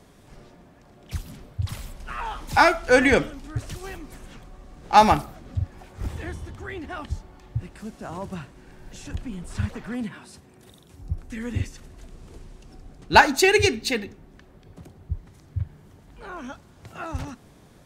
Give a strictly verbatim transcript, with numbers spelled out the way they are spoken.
Aa, ölüyorum. Aman. La içeri gir içeri.